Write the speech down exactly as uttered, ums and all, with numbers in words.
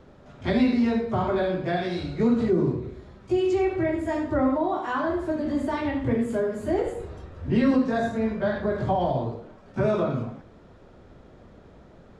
Canadian Pamalan Gani YouTube. T J Prints and Promo, Alan for the design and print services. New Jasmine Banquet Hall, Thurman.